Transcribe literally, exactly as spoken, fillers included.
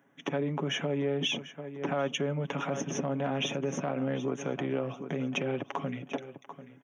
بیشترین گشایش توجه متخصصان ارشد سرمایه‌گذاری را به این جلب کنید.